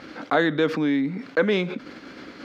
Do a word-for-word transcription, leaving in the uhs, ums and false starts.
I could definitely, I mean,